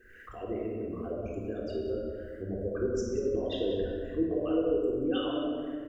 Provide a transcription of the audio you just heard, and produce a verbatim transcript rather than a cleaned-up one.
gerade eben im halben Stunde erzählt hat, wo man verkürzt wird, manchmal früher auch alle von mir, aber